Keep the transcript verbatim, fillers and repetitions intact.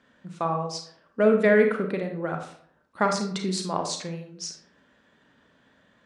Falls, road very crooked and rough, crossing two small streams.